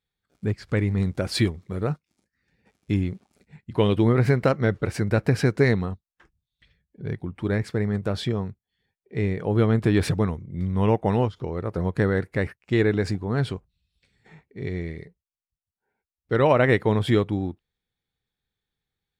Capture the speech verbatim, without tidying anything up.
de experimentación, ¿verdad? Y, y cuando tú me, presenta, me presentaste ese tema de cultura de experimentación, eh, obviamente yo decía, bueno, no lo conozco, ¿verdad? Tengo que ver qué quiere decir con eso. Eh, pero ahora que he conocido tu,